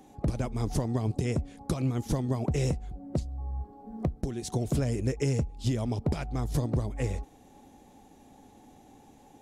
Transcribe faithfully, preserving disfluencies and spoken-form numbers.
Bad up man from round there, gunman from round here. Bullets gon' fly in the air, yeah, I'm a bad man from round here.